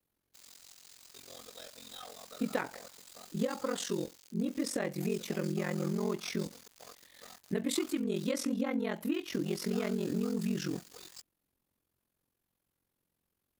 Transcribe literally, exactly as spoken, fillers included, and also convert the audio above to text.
Итак, я прошу не писать вечером, я не ночью. Напишите мне, если я не отвечу, если я не, не увижу,